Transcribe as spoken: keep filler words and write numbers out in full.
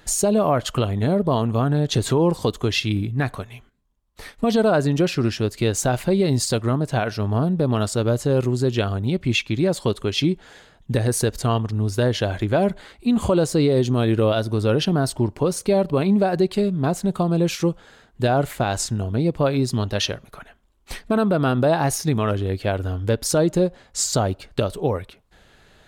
سال آرچ کلاینر با عنوان چطور خودکشی نکنیم. ماجرا از اینجا شروع شد که صفحه اینستاگرام ترجمان به مناسبت روز جهانی پیشگیری از خودکشی ده سپتامبر نوزده شهریور این خلاصه اجمالی را از گزارش مذکور پست کرد با این وعده که متن کاملش رو در فصلنامه پاییز منتشر میکنه. منم به منبع اصلی مراجعه کردم، وبسایت سایک دات اورگ.